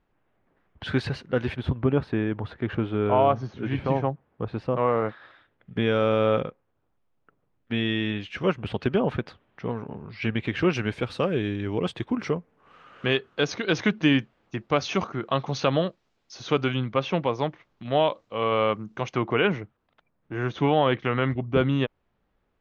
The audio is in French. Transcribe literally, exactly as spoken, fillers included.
Parce que ça, c'est- la définition de bonheur, c'est bon, c'est quelque chose euh, Ah, c'est de subjectif, différent. hein. Ouais, c'est ça. Ouais, ouais, ouais. Mais, euh, mais tu vois, je me sentais bien en fait. Tu vois, genre, j'aimais quelque chose, j'aimais faire ça et voilà, c'était cool, tu vois. Mais est-ce que est-ce que t'es t'es pas sûr que inconsciemment ce soit devenu une passion? Par exemple, moi, euh, quand j'étais au collège, je jouais souvent avec le même groupe d'amis